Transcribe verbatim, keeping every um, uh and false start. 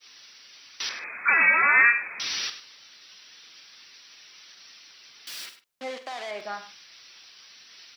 मिलता रहेगा।